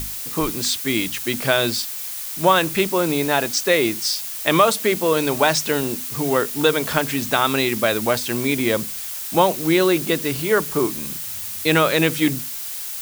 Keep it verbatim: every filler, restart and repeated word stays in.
Putin's speech because, one, people in the United States and most people in the Western who are, live in countries dominated by the Western media won't really get to hear Putin. You know, and if you